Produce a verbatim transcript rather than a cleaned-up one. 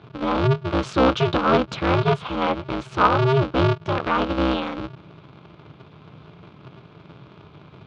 Then the soldier dolly turned his head and solemnly winked at Raggedy Ann.